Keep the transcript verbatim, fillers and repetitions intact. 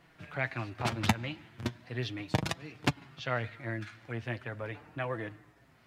Crack on popping. Is that me? It is me. Sorry, Aaron. What do you think there, buddy? No, we're good.